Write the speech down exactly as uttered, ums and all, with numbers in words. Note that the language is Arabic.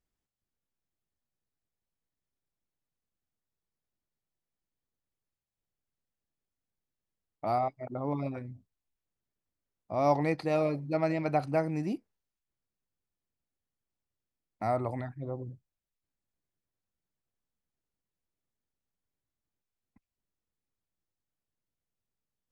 اه اللي هو اه اغنيه اللي هو الزمن ياما دغدغني دي. اه الاغنيه حلوه برضه.